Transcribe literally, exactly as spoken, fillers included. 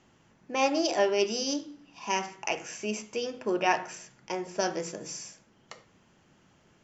many already have existing products and services